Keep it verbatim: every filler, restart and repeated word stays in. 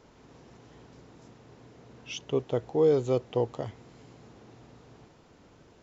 что такое затока